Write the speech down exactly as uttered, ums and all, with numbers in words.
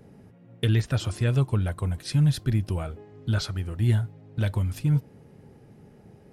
Él está asociado con la conexión espiritual, la sabiduría, la conciencia